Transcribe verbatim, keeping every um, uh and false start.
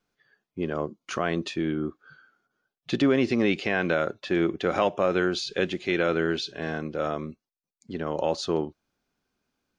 you know, trying to to do anything that he can to to, to help others, educate others, and um, you know, also